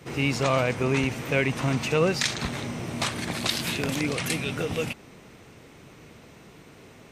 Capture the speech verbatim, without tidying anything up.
These are, I believe, thirty ton chillers. So let me go take a good look.